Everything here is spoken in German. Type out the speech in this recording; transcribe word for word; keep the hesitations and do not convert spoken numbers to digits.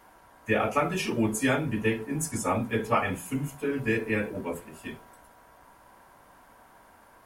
Der Atlantische Ozean bedeckt insgesamt etwa ein Fünftel der Erdoberfläche.